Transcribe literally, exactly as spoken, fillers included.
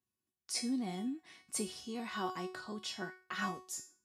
Tune in to hear how I coach her out